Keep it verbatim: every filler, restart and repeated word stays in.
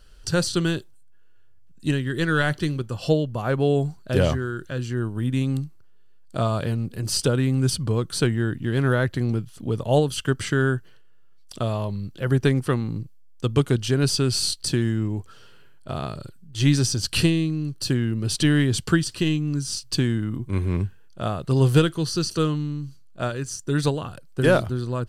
Testament, you know, you're interacting with the whole Bible as yeah. you're as you're reading uh, and and studying this book. So you're you're interacting with with all of Scripture, um, everything from the book of Genesis to uh, Jesus is King to mysterious priest kings to mm-hmm. uh, the Levitical system. Uh, it's there's a lot. There's, yeah, there's a lot